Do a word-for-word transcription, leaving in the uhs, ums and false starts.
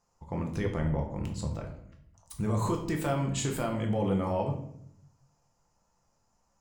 Och kommer tre poäng bakom, sånt där. Det var sjuttiofem tjugofem i bollinnehav.